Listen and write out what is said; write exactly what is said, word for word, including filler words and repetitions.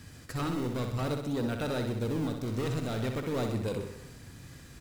ಖಾನ್ ಒಬ್ಬ ಭಾರತೀಯ ನಟರಾಗಿದ್ದರು ಮತ್ತು ದೇಹದ ಅಡೆಪಟುವಾಗಿದ್ದರು.